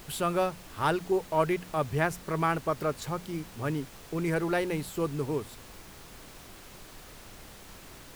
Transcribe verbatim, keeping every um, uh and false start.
सँग हालको अडिट अभ्यास प्रमाणपत्र छ कि भनी उनीहरूलाई नै सोध्नुहोस्।